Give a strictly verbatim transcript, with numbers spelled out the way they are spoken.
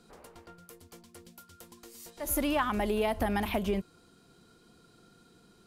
تسريع عمليات منح الجنسية